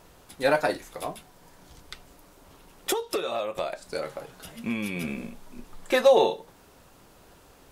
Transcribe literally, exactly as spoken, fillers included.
柔らかいですか？ちょっと柔らかい。ちょっと柔らかい。うん。けど